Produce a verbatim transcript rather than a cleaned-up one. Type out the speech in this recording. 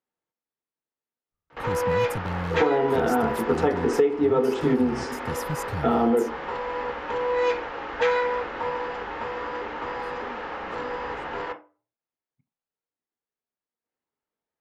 When uh, to protect the safety of other students. Um,